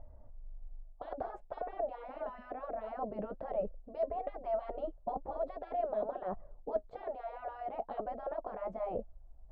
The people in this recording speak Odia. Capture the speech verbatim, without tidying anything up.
ଅଧସ୍ତନ ନ୍ୟାୟାଳୟର ରାୟ ବିରୁଦ୍ଧରେ ବିଭିନ୍ନ ଦେୱାନୀ ଓ ଫୌଜଦାରୀ ମାମଲା ଉଚ୍ଚ ନ୍ୟାୟାଳୟରେ ଆବେଦନ କରାଯାଏ।